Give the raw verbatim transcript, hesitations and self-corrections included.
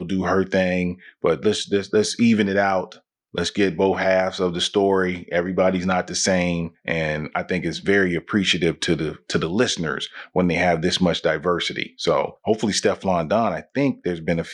do her thing, but let's, let's, let's even it out. Let's get both halves of the story. Everybody's not the same. And I think it's very appreciative to the to the listeners when they have this much diversity. So hopefully Stefflon Don, I think there's been a